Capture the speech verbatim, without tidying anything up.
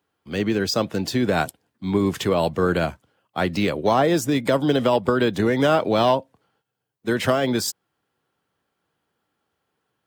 Maybe there's something to that move to Alberta idea. Why is the government of Alberta doing that? Well, they're trying to